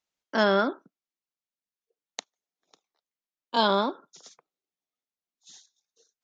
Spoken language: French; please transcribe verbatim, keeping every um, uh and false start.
un, un,